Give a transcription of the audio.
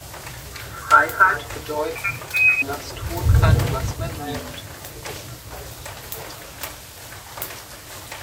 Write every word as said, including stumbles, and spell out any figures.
Freiheit bedeutet, das tun kann, was man liebt.